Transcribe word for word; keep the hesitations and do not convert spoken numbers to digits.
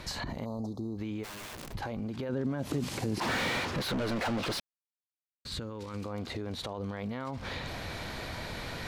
and you do the uh, tighten together method, because this one doesn't come with the. So I'm going to install them right now.